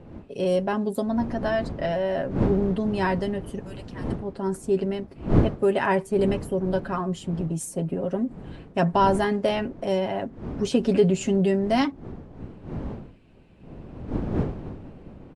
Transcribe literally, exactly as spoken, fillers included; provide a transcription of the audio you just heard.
E, ben bu zamana kadar e, bulunduğum yerden ötürü böyle kendi potansiyelimi hep böyle ertelemek zorunda kalmışım gibi hissediyorum. Ya bazen de e, bu şekilde düşündüğümde